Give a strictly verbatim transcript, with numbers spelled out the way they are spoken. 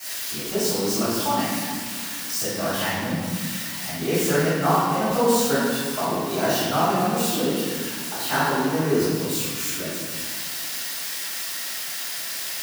The epistle is laconic, said D'Artagnan, and if there had not been a postscript, probably I should not have understood it. Happily there is a postscript.